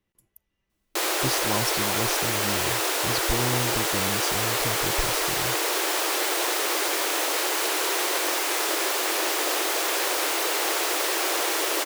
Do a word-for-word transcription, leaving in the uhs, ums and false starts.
This lasted less than a year, as Boyle began selling Temple Pascal.